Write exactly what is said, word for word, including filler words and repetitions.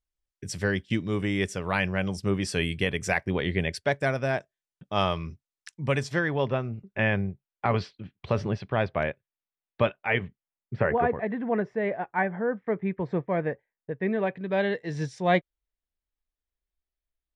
it's a very cute movie. It's a Ryan Reynolds movie, so you get exactly what you're going to expect out of that. Um, but it's very well done, and I was pleasantly surprised by it. But I, sorry. Well, I, I did want to say uh, I've heard from people so far that the thing they're liking about it is it's like